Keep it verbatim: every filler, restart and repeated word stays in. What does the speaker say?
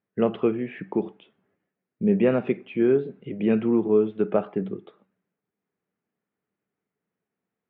L'entrevue fut courte, mais bien affectueuse et bien douloureuse de part et d'autre.